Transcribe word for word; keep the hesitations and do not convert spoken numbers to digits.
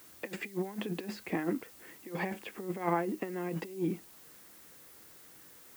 If you want a discount, you'll have to provide an I D.